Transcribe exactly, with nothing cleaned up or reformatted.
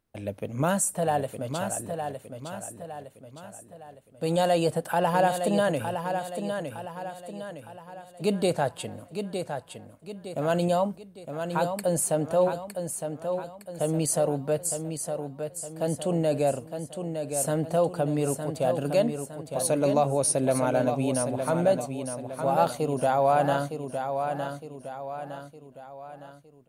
አለብን ማስተላለፍ መቻል ማስተላለፍ ማስተላለፍ ማስተላለፍ በእኛ ላይ የተጣለ ሐላፍትና ነው ሐላፍትና ነው ሐላፍትና ነው ግዴታችን ነው ግዴታችን ነው ለማንኛውም ሐቅን ሰምተው ሐቅን ሰምተው ከሚሰሩበት ከሚሰሩበት ከንቱን ነገር ከንቱን ነገር ሰምተው ከሚርቁት ያድርገን ወሰለላሁ ወሰለም على نبينا محمد واخر دعوانا